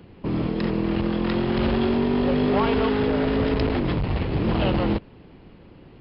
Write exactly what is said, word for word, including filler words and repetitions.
Wide open.